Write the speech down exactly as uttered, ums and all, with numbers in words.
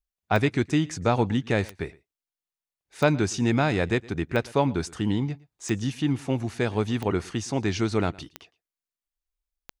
Avec E T X A F P. Fans de cinéma et adeptes des plateformes de streaming, ces dix films font vous faire revivre le frisson des Jeux Olympiques.